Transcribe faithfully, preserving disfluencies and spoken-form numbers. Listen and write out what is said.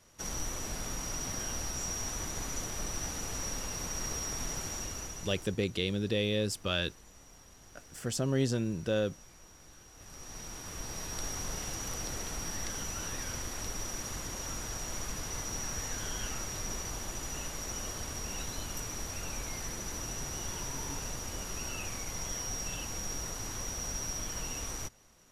like the big game of the day is, but for some reason the